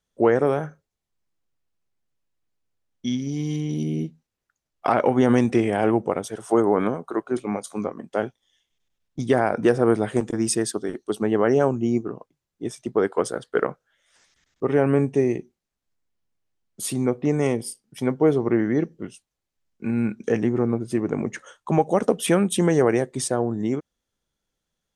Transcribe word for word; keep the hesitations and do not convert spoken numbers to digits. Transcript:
cuerda y ah, obviamente algo para hacer fuego, ¿no? Creo que es lo más fundamental. Y ya, ya sabes, la gente dice eso de, pues me llevaría un libro y ese tipo de cosas, pero pues, realmente, si no tienes, si no puedes sobrevivir, pues mm, el libro no te sirve de mucho. Como cuarta opción, sí me llevaría quizá un libro